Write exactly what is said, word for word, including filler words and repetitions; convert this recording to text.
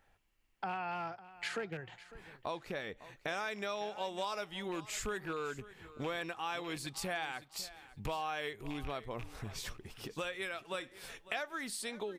Uh, triggered. Okay, and I know a lot of you were triggered when I was attacked by who's my opponent last week. Like, you know, like every single